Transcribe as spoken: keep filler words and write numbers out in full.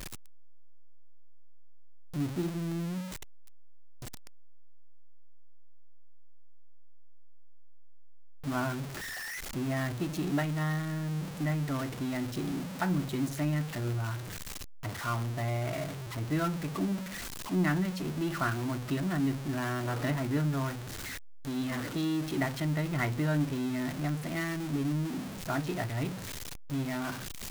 Vâng, thì à, khi chị bay ra đây rồi thì à, chị bắt một chuyến xe từ à, Hải Phòng về Hải Dương, thì cũng cũng ngắn đấy, chị đi khoảng một tiếng là là là tới Hải Dương rồi. Thì à, khi chị đặt chân tới Hải Dương thì à, em sẽ đến đón chị ở đấy. Thì à,